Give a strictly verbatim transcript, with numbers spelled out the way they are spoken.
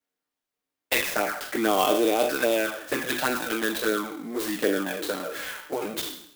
Exakt, genau. Also der hat äh, Tanzelemente, Musikelemente und